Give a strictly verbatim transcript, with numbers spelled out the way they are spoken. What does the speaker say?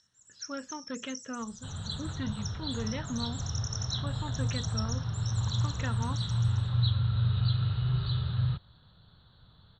soixante-quatorze route du Pont de l'Hermance, soixante-quatorze, cent quarante